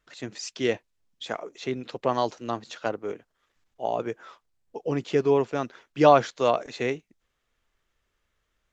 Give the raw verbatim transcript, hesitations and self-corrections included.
Kışın fiskiye. Şey, şeyin toprağın altından çıkar böyle. Abi on ikiye doğru falan bir açtı şey.